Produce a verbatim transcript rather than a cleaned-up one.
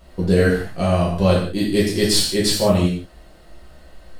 there. Uh, but it, it, it's it's funny.